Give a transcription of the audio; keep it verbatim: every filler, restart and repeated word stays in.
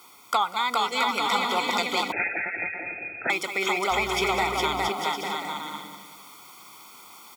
ก่อนหน้านี้ก็ยังเห็นทำตัวปกติใครจะไปรู้เราคิดแบบคิดแบบ